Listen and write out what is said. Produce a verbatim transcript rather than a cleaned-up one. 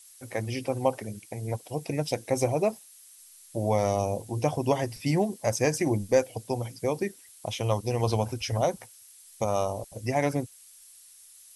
كديجيتال ماركتنج انك تحط لنفسك كذا هدف و... وتاخد واحد فيهم اساسي والباقي تحطهم احتياطي، عشان لو الدنيا ما ظبطتش معاك. فدي حاجه لازم